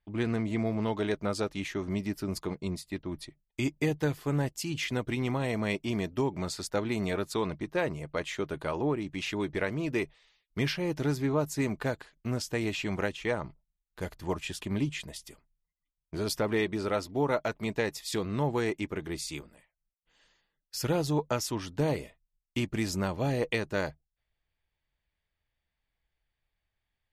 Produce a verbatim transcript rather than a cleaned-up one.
купленным ему много лет назад еще в медицинском институте. И эта фанатично принимаемая ими догма составления рациона питания, подсчета калорий, пищевой пирамиды мешает развиваться им как настоящим врачам, как творческим личностям, заставляя без разбора отметать все новое и прогрессивное. Сразу осуждая и признавая это,